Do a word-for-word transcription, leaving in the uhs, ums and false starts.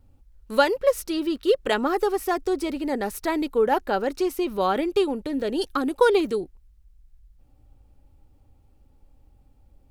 One plus టీవీకి ప్రమాదవశాత్తు జరిగిన నష్టాన్ని కూడా కవర్ చేసే వారంటీ ఉంటుందని అనుకోలేదు.